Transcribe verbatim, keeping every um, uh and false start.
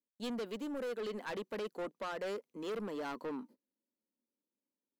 இந்த விதிமுறைகளின் அடிப்படை கோட்பாடு நேர்மையாகும்.